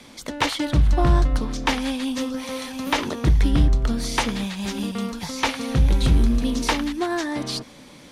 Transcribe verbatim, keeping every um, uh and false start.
It's the pressure to walk away from what the people say, but you mean so much